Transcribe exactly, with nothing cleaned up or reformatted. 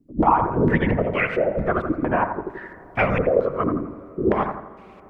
God, bring it to the that was an act. I don't think it was a fun.